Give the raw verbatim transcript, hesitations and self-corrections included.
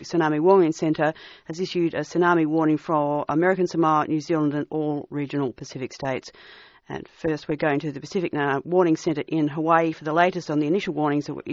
Tsunami Warning Centre has issued a tsunami warning for American Samoa, New Zealand and all regional Pacific states. And first we're going to the Pacific Warning Centre in Hawaii for the latest on the initial warnings that were